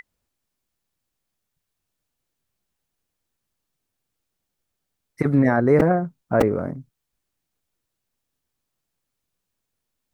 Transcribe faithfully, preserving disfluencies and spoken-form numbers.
تبني عليها، ايوه ايوه.